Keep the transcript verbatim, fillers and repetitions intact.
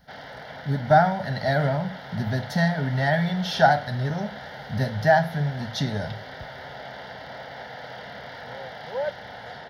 With bow and arrow, the veterinarian shot a needle that deafened the cheetah.